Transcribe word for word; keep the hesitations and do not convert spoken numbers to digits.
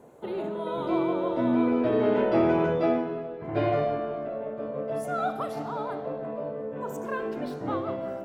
Sag euch an, was krank mich macht.